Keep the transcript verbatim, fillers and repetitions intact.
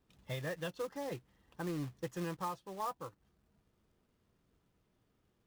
Hey, that, that's okay. I mean, it's an Impossible Whopper.